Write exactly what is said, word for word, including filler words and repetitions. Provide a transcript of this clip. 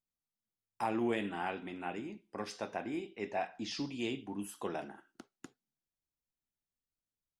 Aluen ahalmenari, prostatari eta isuriei buruzko lana.